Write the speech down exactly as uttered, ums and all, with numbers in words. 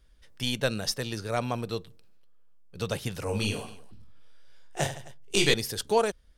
τι ήταν να στέλνεις γράμμα με το, με το ταχυδρομείο. Ε, είπεν στις κόρες,